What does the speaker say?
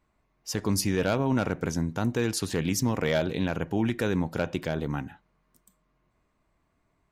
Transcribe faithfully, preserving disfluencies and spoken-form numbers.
Se consideraba una representante del socialismo real en la República Democrática Alemana.